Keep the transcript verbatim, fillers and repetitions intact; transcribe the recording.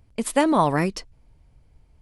It's them all right.